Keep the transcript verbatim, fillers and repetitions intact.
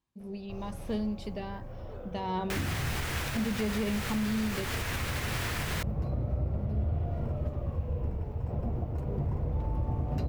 E maçante da da do dia a dia em família.